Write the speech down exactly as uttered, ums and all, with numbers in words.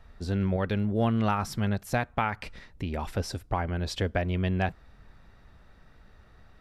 In more than one last-minute setback, the office of Prime Minister Benjamin Netanyahu